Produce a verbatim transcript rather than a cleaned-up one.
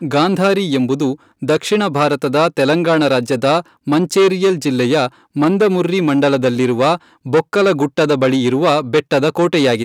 ಗಾಂಧಾರಿ ಎಂಬುದು ದಕ್ಷಿಣ ಭಾರತದ ತೆಲಂಗಾಣ ರಾಜ್ಯದ ಮಂಚೇರಿಯಲ್ ಜಿಲ್ಲೆಯ ಮಂದಮರ್ರಿ ಮಂಡಲದಲ್ಲಿರುವ ಬೊಕ್ಕಲಗುಟ್ಟದ ಬಳಿ ಇರುವ ಬೆಟ್ಟದ ಕೋಟೆಯಾಗಿದೆ.